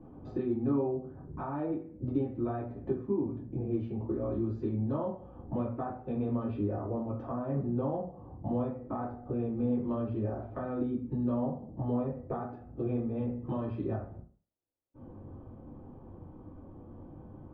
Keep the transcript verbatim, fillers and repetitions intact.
Say no, I didn't like the food in Haitian Creole. You say non, moi pas aimer manger. One more time, non, moi pas aimer manger. Finally, non, moi pas aimer manger.